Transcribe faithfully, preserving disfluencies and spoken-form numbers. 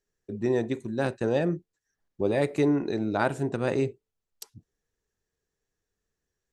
الدنيا دي كلها تمام. ولكن اللي عارف انت بقى ايه،